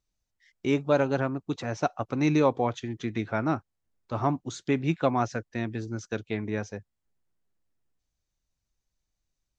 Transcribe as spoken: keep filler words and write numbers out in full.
एक बार अगर हमें कुछ ऐसा अपने लिए अपॉर्चुनिटी दिखा ना, तो हम उस पे भी कमा सकते हैं बिजनेस करके इंडिया से।